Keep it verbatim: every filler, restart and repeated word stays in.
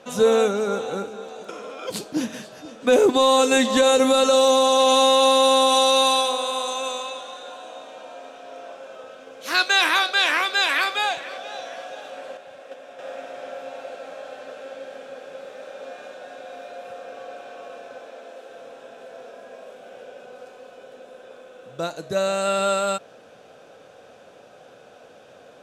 مهمان کربلا همه همه همه همه بعد